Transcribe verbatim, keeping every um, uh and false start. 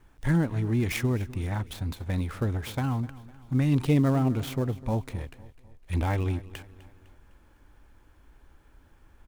Apparently reassured at the absence of any further sound, a man came around a sort of bulkhead, and I leaped.